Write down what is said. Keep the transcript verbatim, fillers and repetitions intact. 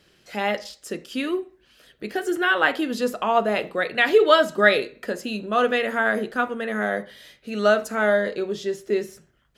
attached to Q, because it's not like he was just all that great. Now, he was great because he motivated her. He complimented her. He loved her. It was just this